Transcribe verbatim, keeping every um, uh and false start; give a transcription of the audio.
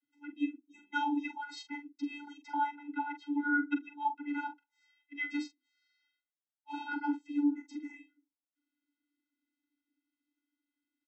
When you, you know you want to spend daily time in God's Word, but you open it up, and you're just, oh, I'm not feeling it today.